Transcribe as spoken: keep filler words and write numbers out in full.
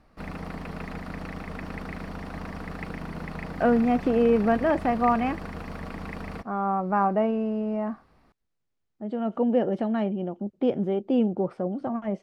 Ừ, nhà chị vẫn ở Sài Gòn em. Ờ, vào đây nói chung là công việc ở trong này thì nó cũng tiện, dễ tìm, cuộc sống trong này